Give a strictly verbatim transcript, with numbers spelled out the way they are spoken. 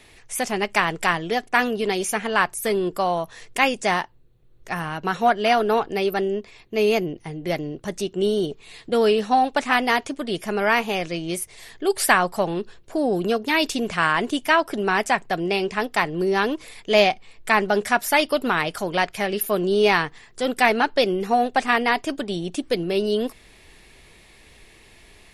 สถานการณ์การเลือกตั้งอยู่ในสหรัฐซึ่งก็ใกล้จะอ่ามาฮอดแล้วเนาะในวันในเดือนพฤศจิกายนนี้โดยรองประธานาธิบดีคามาลาแฮริสลูกสาวของผู้ยกย้ายถิ่นฐานที่ก้าวขึ้นมาจากตำแหน่งทั้งการเมืองและการบังคับใช้กฎหมายของรัฐแคลิฟอร์เนียจนกลายมาเป็นรองประธานาธิบดีที่เป็นแม่หญิง